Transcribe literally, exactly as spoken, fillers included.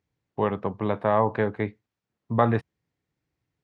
Puerto Plata, ah, ok, ok. Vale,